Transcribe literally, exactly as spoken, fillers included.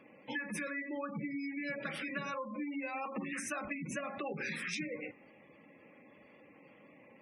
Celý môj tým je taký národný a bude sa byť za to, že